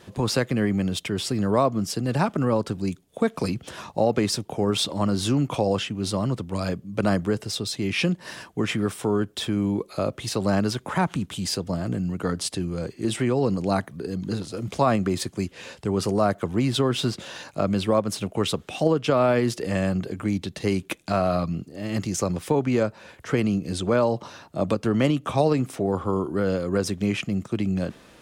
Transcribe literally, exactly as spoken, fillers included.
Post-secondary minister Selena Robinson. It happened relatively quickly, all based, of course, on a Zoom call she was on with the B'nai B'rith Association, where she referred to a piece of land as a crappy piece of land in regards to uh, Israel, and the lack, implying basically there was a lack of resources. Uh, Miz Robinson, of course, apologized and agreed to take um, anti-Islamophobia training as well. Uh, but there are many calling for her uh, resignation, including uh,